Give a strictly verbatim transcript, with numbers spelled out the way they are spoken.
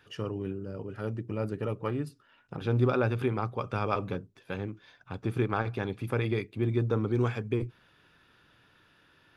الاركتشر والحاجات دي كلها تذاكرها كويس، علشان دي بقى اللي هتفرق معاك وقتها بقى بجد، فاهم؟ هتفرق معاك، يعني في فرق ج- كبير جدا ما بين واحد